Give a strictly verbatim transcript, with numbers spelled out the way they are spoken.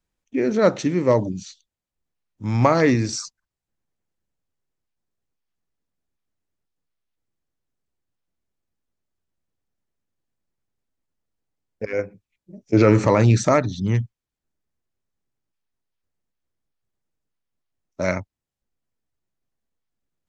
Eu já tive alguns, mas é, eu já ouvi falar em sardinha. É,